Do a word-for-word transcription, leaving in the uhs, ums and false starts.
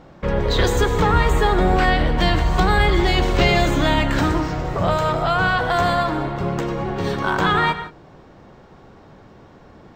Just to find somewhere that finally feels like home. Oh, oh, oh. I